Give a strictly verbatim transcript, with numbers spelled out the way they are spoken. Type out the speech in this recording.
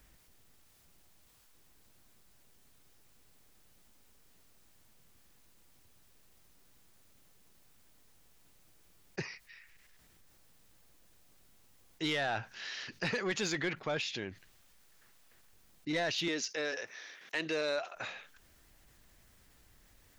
Yeah, which is a good question. Yeah, she is, uh, and uh,